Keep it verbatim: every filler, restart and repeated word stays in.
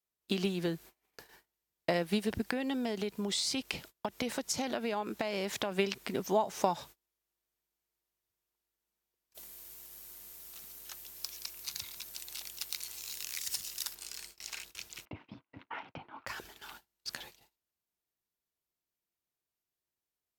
i livet. Uh, vi vil begynde med lidt musik, og det fortæller vi om bagefter, hvilken, hvorfor. Nej, det er noget gammelt noget. Skal du ikke?